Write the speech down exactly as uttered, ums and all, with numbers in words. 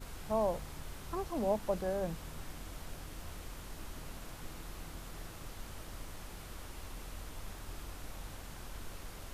저 항상 먹었거든.